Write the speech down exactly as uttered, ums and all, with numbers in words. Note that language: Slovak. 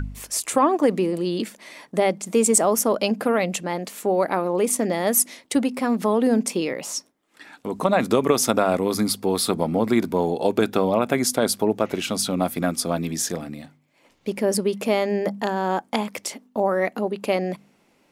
strongly believe that this is also encouragement for our listeners to become volunteers. Konať dobro sa dá rôznym spôsobom, modlitbou, obetou, ale takisto aj spolupatričnosťou na financovaní vysielania. Because we can uh, act or we can